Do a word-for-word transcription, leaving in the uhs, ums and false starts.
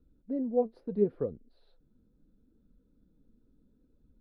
Then what's the difference?